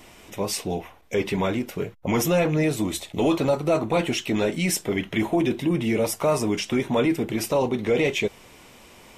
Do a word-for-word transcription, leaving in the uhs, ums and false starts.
слов. Эти молитвы мы знаем наизусть, но вот иногда к батюшке на исповедь приходят люди и рассказывают, что их молитва перестала быть горячей.